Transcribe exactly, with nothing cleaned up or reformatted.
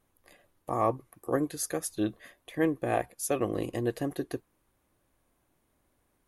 Bob, growing disgusted, turned back suddenly and attempted to